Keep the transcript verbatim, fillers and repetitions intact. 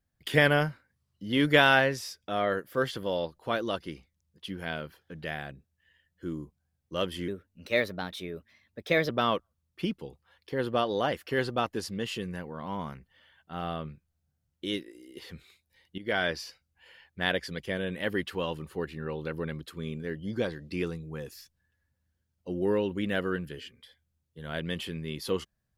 Kenna, you guys are, first of all, quite lucky that you have a dad who loves you and cares about you, but cares about people, cares about life, cares about this mission that we're on. Um, it, you guys, Maddox and McKenna, and every twelve and fourteen year old, everyone in between, there, you guys are dealing with a world we never envisioned. You know, I had mentioned the social